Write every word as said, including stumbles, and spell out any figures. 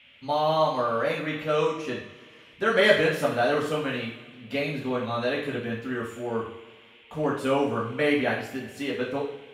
mom or angry coach, and there may have been some of that. There were so many games going on that it could have been three or four courts over. Maybe I just didn't see it, but the